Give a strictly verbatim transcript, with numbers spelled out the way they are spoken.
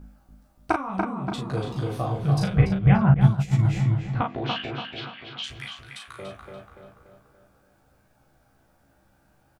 大陆这个地方在北亚地区，它不是。